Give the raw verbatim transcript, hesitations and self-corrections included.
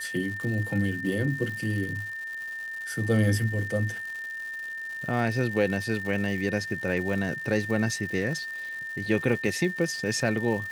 Sí, como comer bien, porque eso también es importante. Ah, esa es buena, esa es buena y vieras que trae buena, traes buenas ideas. Y yo creo que sí, pues es algo